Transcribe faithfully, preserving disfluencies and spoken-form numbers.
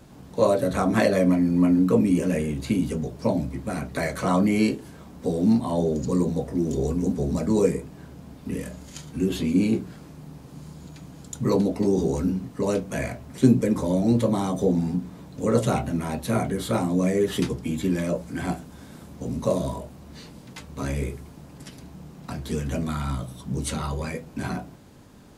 ก็จะทำให้อะไรมันมันก็มีอะไรที่จะบกพร่องผิดพลาดแต่คราวนี้ผมเอาบรมครูโหรของผมมาด้วยเนี่ยฤาษีบรมครูโหรร้อยแปดซึ่งเป็นของสมาคมโหราศาสตร์นานาชาติได้สร้างไว้สิบกว่าปีที่แล้วนะฮะผมก็ไปอัญเชิญท่านมาบูชาไว้นะฮะ